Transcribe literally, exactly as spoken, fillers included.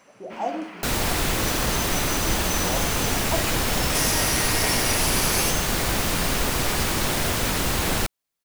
Die eigentlich